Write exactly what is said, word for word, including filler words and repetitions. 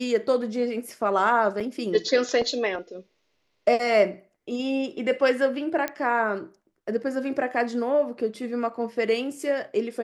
todo dia a gente se falava, enfim. Eu tinha um sentimento. É, e, e depois eu vim para cá, depois eu vim para cá de novo, que eu tive uma conferência, ele foi